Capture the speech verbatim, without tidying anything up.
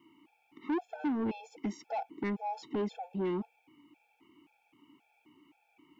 How far away is Ascot Raffles Place from here?